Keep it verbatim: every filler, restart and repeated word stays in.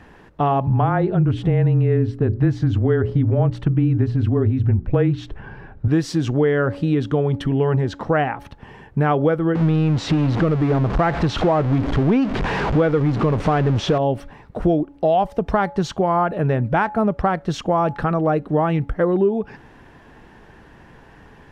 Uh, my understanding is that this is where he wants to be. This is where he's been placed. This is where he is going to learn his craft. Now, whether it means he's going to be on the practice squad week to week, whether he's going to find himself, quote, off the practice squad and then back on the practice squad, kind of like Ryan Perrilloux,